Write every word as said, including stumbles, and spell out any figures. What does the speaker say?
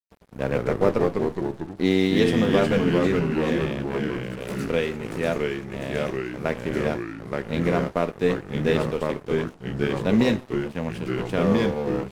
de alerta cuatro, y, y eso nos va a permitir eh, reiniciar eh, la actividad en gran parte de estos sectores. También hemos escuchado